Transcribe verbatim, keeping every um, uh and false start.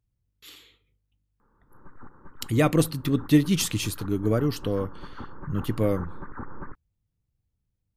Я просто вот теоретически чисто говорю, что, ну, типа,